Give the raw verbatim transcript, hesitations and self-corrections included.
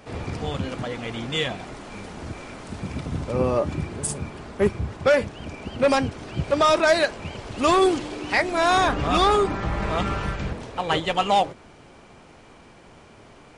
โอ้จะไปยังไงดีเนี่ยเออเฮ้ยเฮ้ยนั่นมันนั่นมาอะไรเนี่ยลุงแทงมาลุงอะไรจะมาลอก